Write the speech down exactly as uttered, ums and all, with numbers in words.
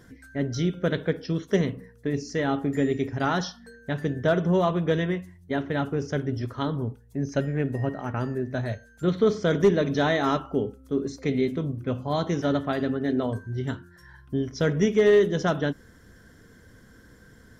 या जीभ पर रखकर चूसते हैं तो इससे आपके गले की खराश या फिर दर्द हो आपके गले में या फिर आपको सर्दी जुकाम हो, इन सभी में बहुत आराम मिलता है। दोस्तों सर्दी लग जाए आपको तो इसके लिए तो बहुत ही ज़्यादा फायदेमंद है लौंग। जी हाँ, सर्दी के जैसे आप जानते